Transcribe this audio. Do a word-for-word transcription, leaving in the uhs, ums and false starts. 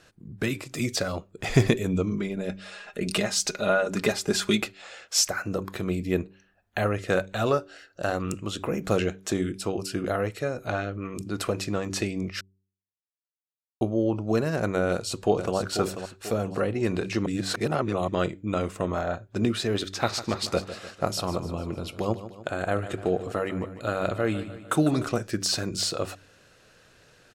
big detail in them, being a, a guest. Uh, the guest this week, stand-up comedian Erica Eller. Um, it was a great pleasure to talk to Erica, um, the twenty nineteen award winner, and uh, supported the likes of Fern Brady and Jimmy Yusuke. I mean, I might know from uh, the new series of Taskmaster that's on at the moment as well. Uh, Erica brought a very, uh, a very cool and collected sense of